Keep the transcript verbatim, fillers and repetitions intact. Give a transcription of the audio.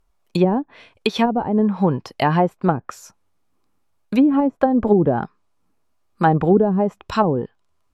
Ja, ich habe einen Hund, er heißt Max. Wie heißt dein Bruder? Mein Bruder heißt Paul.